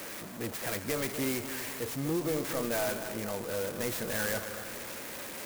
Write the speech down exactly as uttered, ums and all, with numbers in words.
it's kind of gimmicky. It's moving from that, you know, uh, nascent area.